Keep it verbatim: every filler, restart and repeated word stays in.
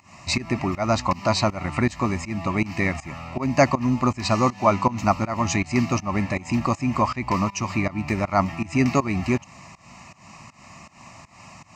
siete pulgadas con tasa de refresco de ciento veinte hercios. Cuenta con un procesador Qualcomm Snapdragon seiscientos noventa y cinco cinco G con ocho gigabytes de RAM y ciento veintiocho